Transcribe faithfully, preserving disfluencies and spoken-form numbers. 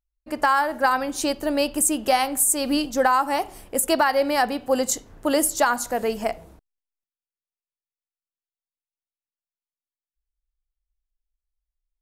कितार ग्रामीण क्षेत्र में किसी गैंग से भी जुड़ाव है, इसके बारे में अभी पुलिस पुलिस जांच कर रही है।